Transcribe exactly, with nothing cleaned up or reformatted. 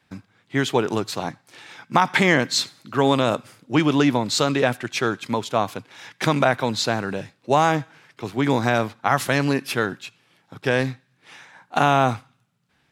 Here's what it looks like. My parents, growing up, we would leave on Sunday after church most often, come back on Saturday. Why? Because we're going to have our family at church, okay? Uh,